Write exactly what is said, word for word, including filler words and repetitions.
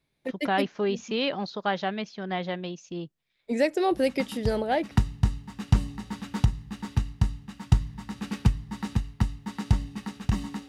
En tout Peut-être cas, que il faut tu essayer. On saura jamais si on n'a jamais essayé. exactement, peut-être que tu viendras et que